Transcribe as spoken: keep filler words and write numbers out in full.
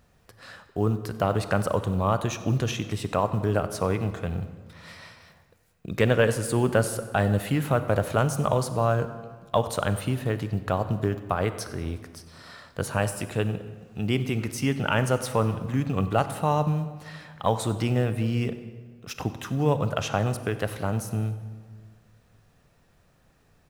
und dadurch ganz automatisch unterschiedliche Gartenbilder erzeugen können. Generell ist es so, dass eine Vielfalt bei der Pflanzenauswahl auch zu einem vielfältigen Gartenbild beiträgt. Das heißt, Sie können neben dem gezielten Einsatz von Blüten- und Blattfarben auch so Dinge wie Struktur und Erscheinungsbild der Pflanzen